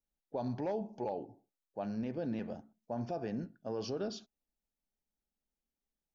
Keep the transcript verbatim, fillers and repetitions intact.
Quan plou, plou; quan neva, neva; quan fa vent, aleshores...